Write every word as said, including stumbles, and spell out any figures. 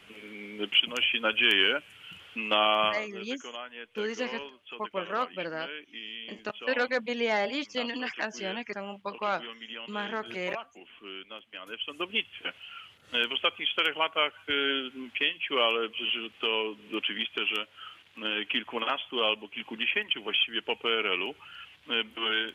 przynosi nadzieję na wykonanie tego, co rock, ¿verdad? Entonces creo que Billie Eilish tiene unas canciones que son un poco más rockeras. Na zmianę w sądownictwie. W ostatnich czterech latach, pięciu, ale przecież to oczywiste, że kilkunastu albo kilkudziesięciu właściwie po P R L u były